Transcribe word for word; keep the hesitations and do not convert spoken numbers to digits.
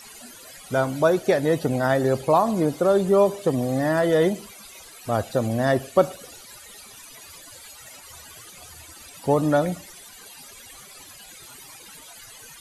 đằng bấy kiện như chùm ngay lừa plong như trôi vô chùm ngay ấy và chùm ngay bật côn nắng